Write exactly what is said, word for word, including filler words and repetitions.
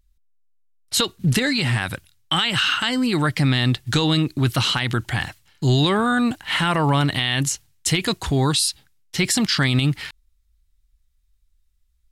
So there you have it. I highly recommend going with the hybrid path. Learn how to run ads, take a course, take some training.